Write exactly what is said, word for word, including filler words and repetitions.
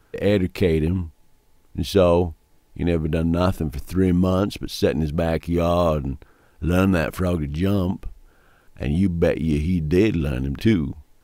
educate him. And so he never done nothing for three months but sit in his backyard and learn that frog to jump. And you bet you he did learn him too.